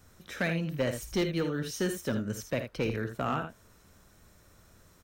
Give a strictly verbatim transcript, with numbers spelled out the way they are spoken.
trained vestibular system, the spectator thought.